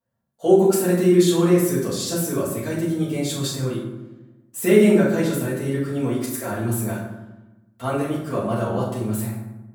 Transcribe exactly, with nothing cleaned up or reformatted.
報告されている症例数と死者数は世界的に減少しており、制限が解除されている国もいくつかありますが、パンデミックはまだ終わっていません。